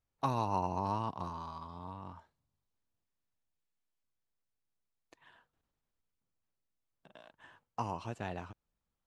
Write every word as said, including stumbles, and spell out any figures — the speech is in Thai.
อ๋ออ๋ออ๋อเข้าใจแล้วครับ